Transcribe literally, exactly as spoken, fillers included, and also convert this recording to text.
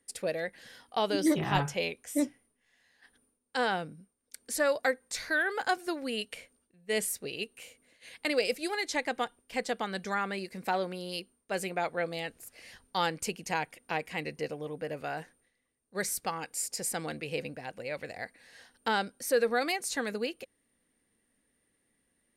Twitter, all those yeah. hot takes. Um, so our term of the week this week. Anyway, if you want to check up on, catch up on the drama, you can follow me buzzing about romance on TikTok. I kind of did a little bit of a response to someone behaving badly over there. Um, so the romance term of the week